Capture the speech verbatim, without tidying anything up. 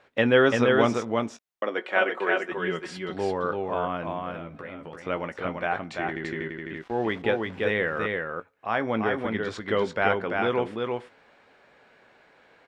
And there is, and there a, is once, a, once one of the categories, the categories that you explore, that you explore on, on uh, Brain Volts that I want to come, back, come back to. to. Before we get, we get there, there, I wonder I if wonder we could just, if we could go, just back go back a little, little